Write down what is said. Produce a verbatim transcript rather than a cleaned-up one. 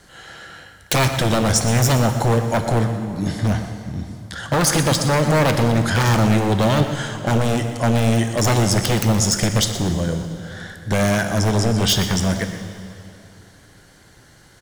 Kettőre ezt nézem, akkor, akkor ne. Ahhoz képest van, van rajta mondjuk három jó dal, ami, ami az előző két lemezhez képest kurva jó. De azért az üdvösséghez